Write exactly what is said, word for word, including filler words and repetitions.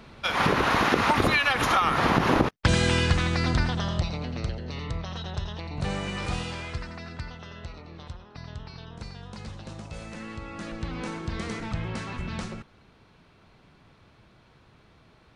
We'll see you next time.